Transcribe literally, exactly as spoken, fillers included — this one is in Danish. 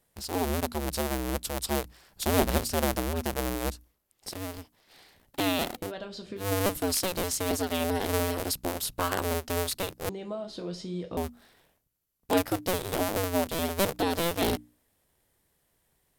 Så er der nogen, der kommer til at vælge et, to, tre. Så vil jeg helst have, at der er nogen, der vælger et. Selvfølgelig. Øh, nu er der jo selvfølgelig noget for at se det i C S Arena eller andre sportsbarer, men det er måske nemmere, så at sige, at boykotte det i år, hvor det er vinter, det ikke er